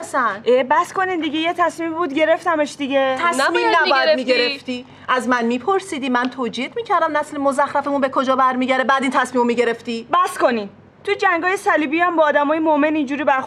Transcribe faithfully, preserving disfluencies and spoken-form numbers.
اصلا بس کنین دیگه، یه تصمیمی بود گرفتمش دیگه. تصمیم نباید میگرفتی، از من میپرسیدی، من توجیهت میکردم نسل مزخرفمون به کجا برمیگره، بعد این تصمیمو میگرفتی. بس کنین. تو جنگای صلیبی هم با آدمای مؤمن اینجوری برخورد